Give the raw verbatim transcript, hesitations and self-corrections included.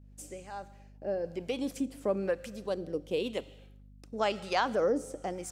They have uh, the benefit from uh, P D E one blockade, while the others, and